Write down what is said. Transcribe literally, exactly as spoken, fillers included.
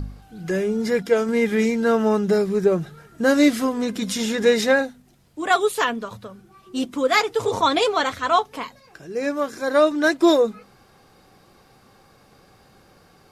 در اینجا کمی رینا مانده بودم. نمیفهمی که چی شده شه؟ او را غصه انداختم. این پدر تو خو خانه ما را خراب کرد. کله ما خراب نکن.